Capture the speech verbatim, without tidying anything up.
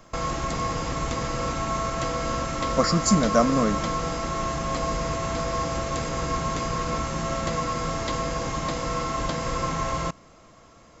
Пошути надо мной.